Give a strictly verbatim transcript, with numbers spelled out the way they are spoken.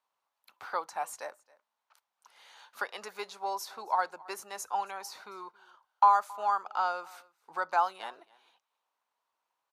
protest it. For individuals who are the business owners who are a form of rebellion,